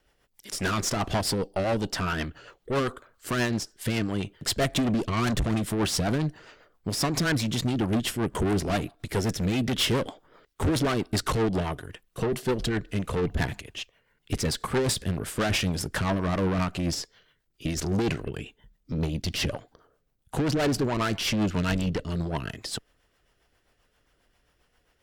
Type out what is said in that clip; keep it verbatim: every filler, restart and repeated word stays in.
It's nonstop hustle all the time. Work, friends, family, expect you to be on twenty-four seven? Well, sometimes you just need to reach for a Coors Light because it's made to chill. Coors Light is cold lagered, cold filtered, and cold packaged. It's as crisp and refreshing as the Colorado Rockies. It is literally made to chill. Coors Light is the one I choose when I need to unwind. So